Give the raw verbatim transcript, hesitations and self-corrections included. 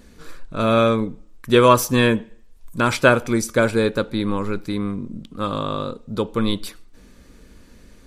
kde vlastne na štart list každej etapy môže tým doplniť